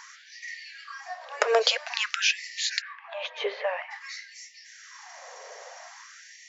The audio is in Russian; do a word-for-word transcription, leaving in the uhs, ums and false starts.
помоги мне, пожалуйста, не исчезай.